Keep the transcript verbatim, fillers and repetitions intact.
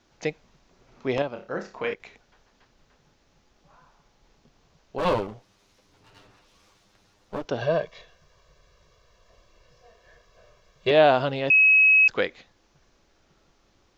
think we have an earthquake. Whoa. What the heck? Yeah, honey, I earthquake.